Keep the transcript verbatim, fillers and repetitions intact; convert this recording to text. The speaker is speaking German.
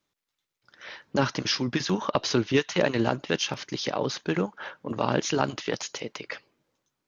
Nach dem Schulbesuch absolvierte er eine landwirtschaftliche Ausbildung und war als Landwirt tätig.